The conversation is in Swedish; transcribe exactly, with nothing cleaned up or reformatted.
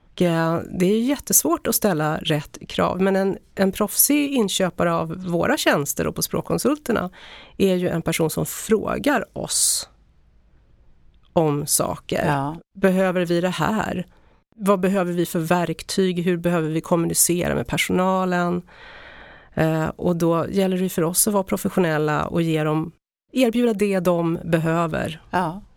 Det är jättesvårt att ställa rätt krav, men en, en proffsig inköpare av våra tjänster och på Språkkonsulterna är ju en person som frågar oss om saker. Ja. Behöver vi det här? Vad behöver vi för verktyg? Hur behöver vi kommunicera med personalen? Eh, och då gäller det för oss att vara professionella och ge dem, erbjuda det de behöver. Ja.